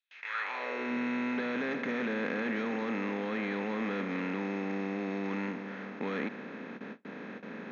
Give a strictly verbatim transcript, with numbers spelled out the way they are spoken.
وإن لك لأجرا غير ممنون.